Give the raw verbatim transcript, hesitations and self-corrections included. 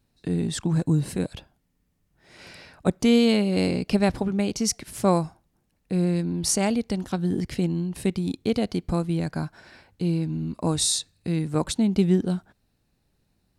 øh, skulle have udført. Og det øh, kan være problematisk for øh, særligt den gravide kvinde, fordi et af det påvirker øh, os øh, voksne individer,